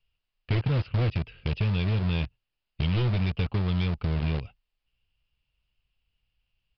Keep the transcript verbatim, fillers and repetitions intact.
Как раз хватит, хотя, наверное, и много для такого мелкого дела.